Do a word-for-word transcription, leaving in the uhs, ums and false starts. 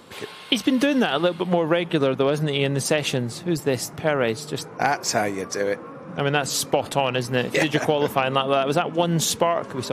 He's been doing that a little bit more regular, though, isn't he, in the sessions? Who's this? Perez? Just That's how you do it. I mean, that's spot on, isn't it? If yeah. you did your qualifying like that, was that one spark we saw?